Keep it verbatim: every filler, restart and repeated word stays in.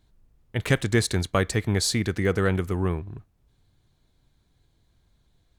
and kept a distance by taking a seat at the other end of the room.